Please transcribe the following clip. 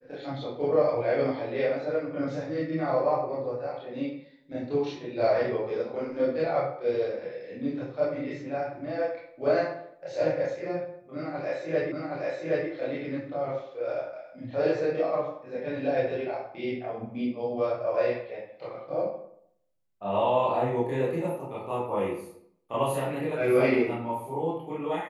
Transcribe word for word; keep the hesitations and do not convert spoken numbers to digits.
الخمسة الكبرى او لعيبه محليه مثلا، وكنا مساهمين الدنيا على بعض برضه وقتها عشان ايه ما نتوهش في اللعيبه وكده. فكنا بنلعب ان انت تخبي الاسم اللي في دماغك وانا اسالك اسئله، بناء على الاسئله دي بناء على الاسئله دي تخليك ان انت تعرف من خلال الاسئله دي اعرف اذا كان اللاعب ده بيلعب ايه او مين هو او ايا كان. افتكرتها؟ اه ايوه كده كده افتكرتها كويس. خلاص احنا كده ايوه اتفقنا، احنا هي المفروض كل واحد